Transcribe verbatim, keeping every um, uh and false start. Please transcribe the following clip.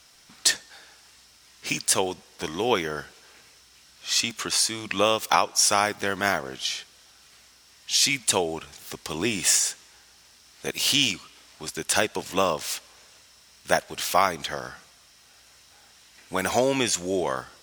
He told the lawyer she pursued love outside their marriage. She told the police that he was the type of love that would find her. When home is war,